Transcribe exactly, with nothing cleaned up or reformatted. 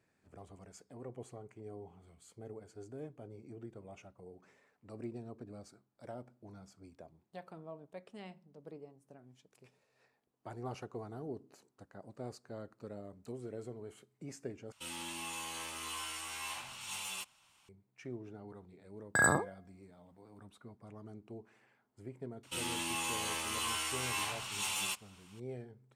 V rozhovore s europoslankyňou zo Smeru es es dé, pani Juditou Vlašákovou. Dobrý deň, opäť vás rád u nás vítam. Ďakujem veľmi pekne. Dobrý deň, zdravím všetkých. Pani Vlašáková, na úvod taká otázka, ktorá dosť rezonuje v istej časti. Či už na úrovni Európskej rady alebo Európskeho parlamentu zvykne mať premiér Fico, že nie,